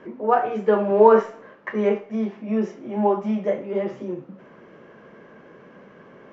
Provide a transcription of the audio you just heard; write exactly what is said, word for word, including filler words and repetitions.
What is the most creative use emoji that you have seen?